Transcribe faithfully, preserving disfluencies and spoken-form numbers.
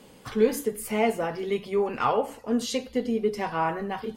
löste Caesar die Legion auf und schickte die Veteranen nach